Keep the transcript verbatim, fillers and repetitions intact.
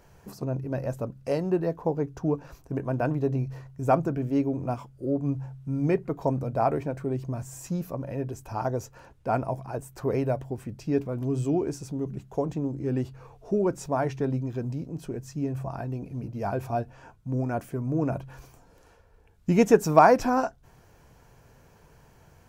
sondern immer erst am Ende der Korrektur, damit man dann wieder die gesamte Bewegung nach oben mitbekommt und dadurch natürlich massiv am Ende des Tages dann auch als Trader profitiert, weil nur so ist es möglich, kontinuierlich hohe zweistelligen Renditen zu erzielen, vor allen Dingen im Idealfall Monat für Monat. Wie geht es jetzt weiter?